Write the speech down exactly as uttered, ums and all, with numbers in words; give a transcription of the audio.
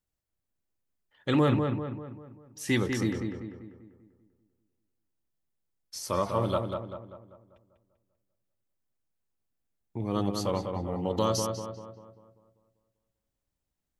المهم، سيبك سيبك. الصراحة لا، ولا أنا بصراحة الموضوع